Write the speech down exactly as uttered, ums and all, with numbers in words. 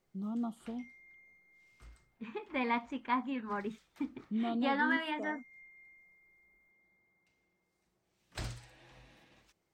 No, no sé. De las chicas Gilmore. No, no Yo no me vi esas.